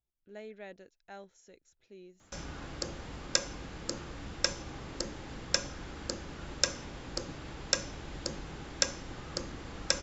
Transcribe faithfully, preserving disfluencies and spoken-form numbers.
Lay red at L six, please.